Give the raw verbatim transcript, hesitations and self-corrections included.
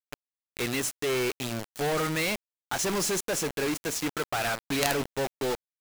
en este informe. Hacemos estas entrevistas siempre para ampliar un poco